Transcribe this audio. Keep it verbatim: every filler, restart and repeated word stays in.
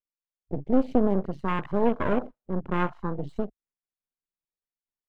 De plysje nimt de saak heech op en praat fan besykting.